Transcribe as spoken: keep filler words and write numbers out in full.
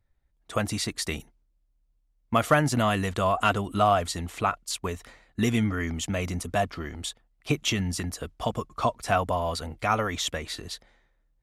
twenty sixteen. My friends and I lived our adult lives in flats with living rooms made into bedrooms, kitchens into pop-up cocktail bars and gallery spaces.